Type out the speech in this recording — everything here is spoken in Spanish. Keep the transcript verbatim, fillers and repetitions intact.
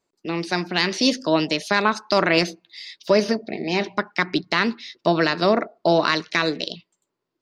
Don San Francisco de Salas Torres fue su primer capitán, poblador o alcalde.